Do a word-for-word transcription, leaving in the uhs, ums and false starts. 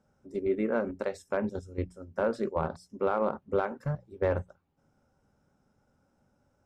dividida en tres franges horitzontals iguals: blava, blanca i verda.